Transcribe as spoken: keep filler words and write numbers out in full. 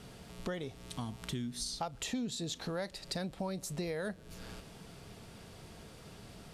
Brady? Obtuse. Obtuse is correct. ten points there.